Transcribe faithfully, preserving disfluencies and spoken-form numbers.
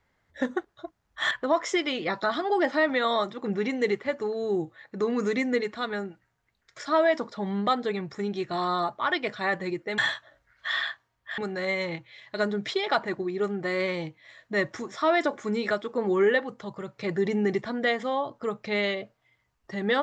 확실히 약간 한국에 살면 쪼끔 느릿느릿해도 너무 느릿느릿하면 사회적 전반적인 분위기가 빠르게 가야 되기 때문 때문에 약간 좀 피해가 되고 이런데 네 부 사회적 분위기가 쪼끔 원래부터 그렇게 느릿느릿한 데서 그렇게 되면